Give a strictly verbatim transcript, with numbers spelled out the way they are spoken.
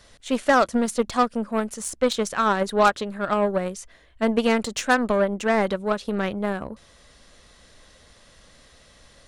She felt Mister Tulkinghorn's suspicious eyes watching her always, and began to tremble in dread of what he might know.